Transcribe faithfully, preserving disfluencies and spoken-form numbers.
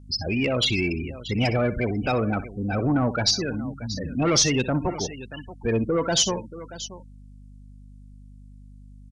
sabía o si tenía que haber preguntado en, en alguna ocasión. No, no lo sé yo tampoco, pero en todo caso